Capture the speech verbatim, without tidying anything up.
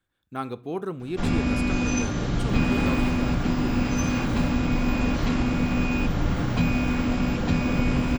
நாங்க போடுற முயற்சியை கஸ்டமருங்க கொஞ்சம்